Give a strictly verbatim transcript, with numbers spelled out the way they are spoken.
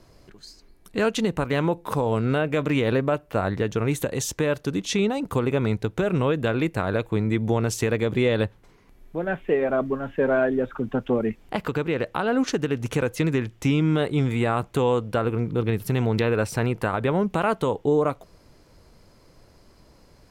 E oggi ne parliamo con Gabriele Battaglia, giornalista esperto di Cina, in collegamento per noi dall'Italia, quindi buonasera Gabriele. Buonasera, buonasera agli ascoltatori. Ecco Gabriele, alla luce delle dichiarazioni del team inviato dall'Organizzazione Mondiale della Sanità, abbiamo imparato ora